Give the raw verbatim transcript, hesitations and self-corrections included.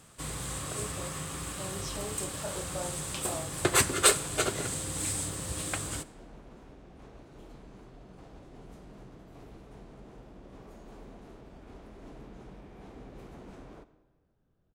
And he's trying to cut open uh,